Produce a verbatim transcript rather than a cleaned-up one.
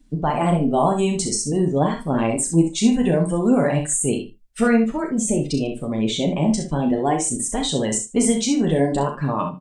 by adding volume to smooth laugh lines with Juvederm Volure X C. For important safety information and to find a licensed specialist, visit Juvederm dot com.